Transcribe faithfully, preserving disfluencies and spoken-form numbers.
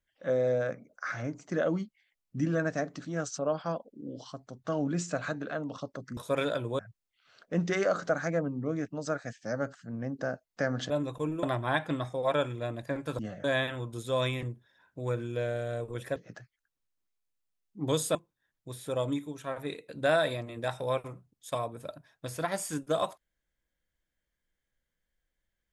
آه حاجات كتير قوي. دي اللي انا تعبت فيها الصراحه وخططتها ولسه لحد الان بخطط ليها. اختار الالوان. انت ايه اكتر حاجه من وجهه نظرك هتتعبك في ان انت تعمل شكل؟ الكلام ده كله انا معاك ان حوار ال- انك انت يا تختار والديزاين وال والكلام. ايه ده؟ بص، والسيراميك ومش عارف ايه ده، يعني ده حوار صعب فعلا، بس انا حاسس ده اكتر